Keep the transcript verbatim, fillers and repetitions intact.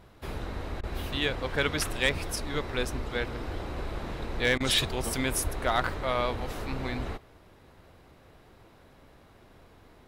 vier. Okay, du bist rechts über Pleasant Valley. Ja, ich muss schon trotzdem jetzt gar äh, Waffen holen.